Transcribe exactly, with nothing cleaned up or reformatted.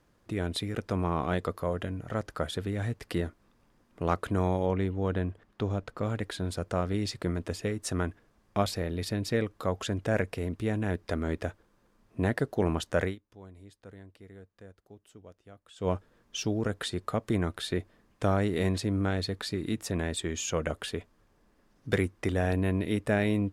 Tian siirtomaa-aikakauden ratkaisevia hetkiä. Lucknow oli vuoden tuhatkahdeksansataaviisikymmentäseitsemän aseellisen selkkauksen tärkeimpiä näyttämöitä. Näkökulmasta riippuen historiankirjoittajat kutsuvat jaksoa suureksi kapinaksi tai ensimmäiseksi itsenäisyyssodaksi. Brittiläinen Itä-Intian